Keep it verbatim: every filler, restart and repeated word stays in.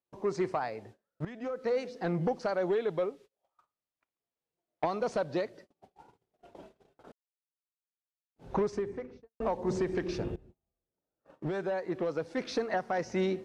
crucified. Videotapes and books are available on the subject crucifixion or crucifixion. Whether it was a fiction, F I C